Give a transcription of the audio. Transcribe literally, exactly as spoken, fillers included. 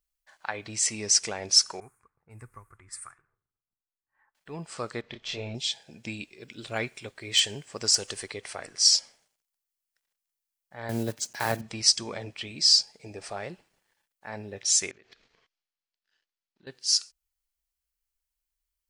I D C S client scope in the properties file. Don't forget to change the right location for the certificate files. And let's add these two entries in the file and let's save it. Let's